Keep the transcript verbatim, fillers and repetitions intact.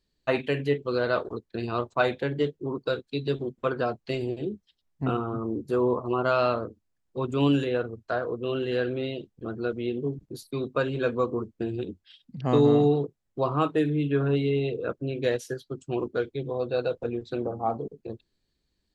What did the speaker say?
Fighter jet वगैरह उड़ते हैं, और फाइटर जेट उड़ करके जब ऊपर जाते हैं, हम्म। अ, जो हमारा ओजोन लेयर होता है, ओजोन लेयर में मतलब ये लोग इसके ऊपर ही लगभग उड़ते हैं। हाँ तो हाँ। वहां पे भी जो है ये अपनी गैसेस को छोड़ करके बहुत ज्यादा पोल्यूशन बढ़ा देते हैं।